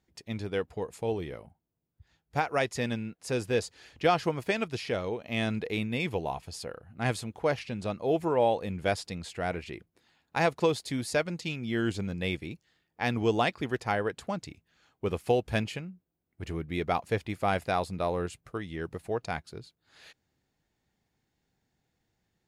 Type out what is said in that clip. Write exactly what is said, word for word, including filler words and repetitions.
into their portfolio. Pat writes in and says this, Joshua, I'm a fan of the show and a naval officer, and I have some questions on overall investing strategy. I have close to seventeen years in the Navy and will likely retire at twenty with a full pension, which would be about fifty-five thousand dollars per year before taxes,